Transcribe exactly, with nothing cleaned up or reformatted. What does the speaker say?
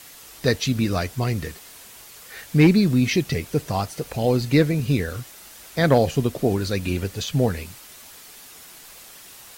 that ye be like-minded. Maybe we should take the thoughts that Paul is giving here, and also the quote as I gave it this morning,